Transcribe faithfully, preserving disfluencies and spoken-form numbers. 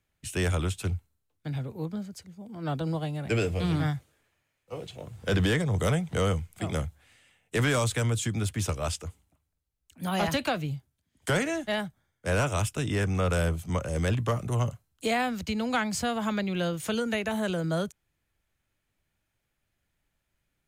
Hvis det, jeg har lyst til. Men har du åbnet for telefonen, når der nu ringer det? Det ved jeg faktisk. Mm. Ja. Nå, jeg tror. Ja, det virker nu godt, ikke? Jo, jo. Fint jo. Nok. Jeg vil jo også gerne være typen, der spiser rester. Nå ja. Og det gør vi. Gør I det? Ja. Er der rester i, når der er med alle de børn, du har? Ja, fordi nogle gange, så har man jo lavet... Forleden dag, der havde jeg lavet mad.